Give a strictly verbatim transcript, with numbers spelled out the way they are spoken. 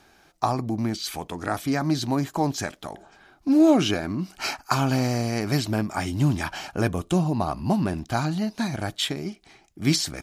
Albumy s fotografiami z mojich koncertov. Môžem, ale vezmem aj ňuňa, lebo toho mám momentálne najradšej. Vysvetlím.